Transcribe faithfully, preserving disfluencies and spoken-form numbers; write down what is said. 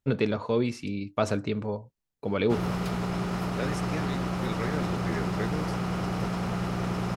Uno tiene los hobbies y pasa el tiempo como le gusta. ¿Sabes qué? A mí el rollo de los videojuegos